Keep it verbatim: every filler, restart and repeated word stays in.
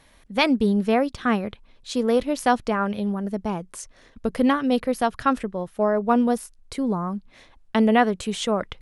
Then, being very tired, she laid herself down in one of the beds, but could not make herself comfortable, for one was too long and another too short.